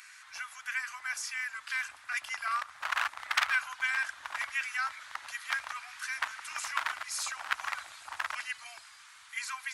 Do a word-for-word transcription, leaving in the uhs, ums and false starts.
Je voudrais remercier le père Aguila, le père Robert et Myriam qui viennent de rentrer de douze jours de mission au Liban. Ils ont